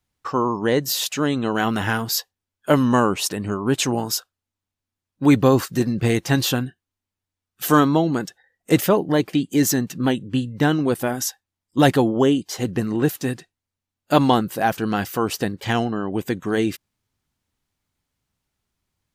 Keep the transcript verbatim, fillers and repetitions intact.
her red string around the house, immersed in her rituals. We both didn't pay attention. For a moment, it felt like the isn't might be done with us, like a weight had been lifted. A month after my first encounter with the gray